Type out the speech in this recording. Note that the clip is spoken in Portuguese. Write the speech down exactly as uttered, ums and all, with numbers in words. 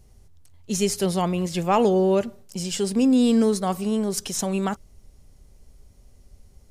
Existem os homens de valor, existem os meninos novinhos que são imaturos.